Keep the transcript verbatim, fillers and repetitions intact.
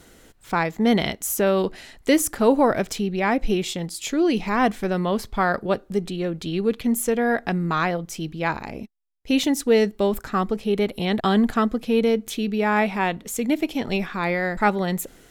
five minutes. So this cohort of T B I patients truly had, for the most part, what the D O D would consider a mild T B I. Patients with both complicated and uncomplicated T B I had significantly higher prevalence